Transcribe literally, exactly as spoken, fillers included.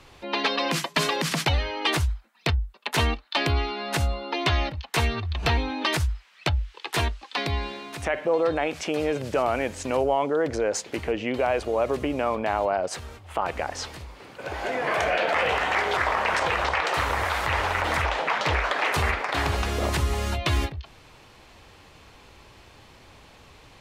TechBuilder nineteen is done. It's no longer exist because you guys will ever be known now as Five Guys.